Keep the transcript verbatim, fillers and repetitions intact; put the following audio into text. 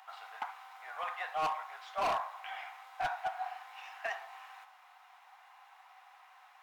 I said, you're really getting off to a good start.